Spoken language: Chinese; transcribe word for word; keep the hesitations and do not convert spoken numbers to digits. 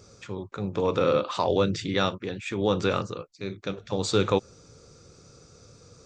出更多的好问题，让别人去问这样子，就跟同事沟。